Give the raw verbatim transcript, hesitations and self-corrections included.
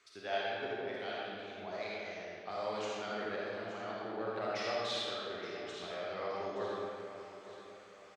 So that you could pick on in a mean way, and I always remembered that, you know, my uncle worked on trucks for because my other uncle worked